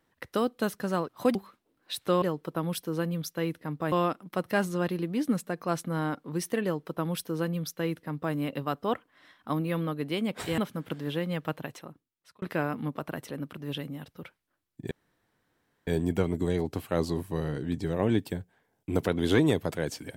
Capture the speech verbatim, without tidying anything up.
Кто-то сказал, хоть что потому что за ним стоит компания. Подкаст «Заварили бизнес» так классно выстрелил, потому что за ним стоит компания «Эватор», а у нее много денег, и она на продвижение потратила. Сколько мы потратили на продвижение, Артур? Я, я недавно говорил эту фразу в видеоролике. На продвижение потратили